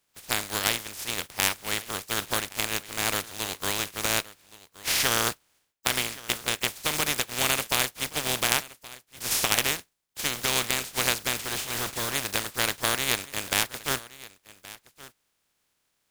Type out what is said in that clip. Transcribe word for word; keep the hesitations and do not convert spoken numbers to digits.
time where I even seen a pathway for a third-party candidate to matter. It's a little early for that. Sure. I mean, if, if somebody that one out of five people will back decided to go against what has been traditionally her party, the Democratic Party, and, and back a third,